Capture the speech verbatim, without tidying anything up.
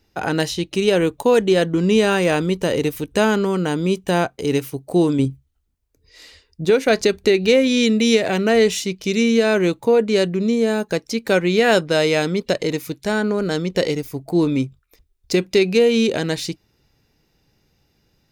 anashikilia rekodi ya dunia ya mita elfu tano na mita elfu kumi. Joshua Cheptegei ndiye anayeshikilia rekodi ya dunia katika riadha ya mita elfu tano na mita elfu kumi. Cheptegei anashikilia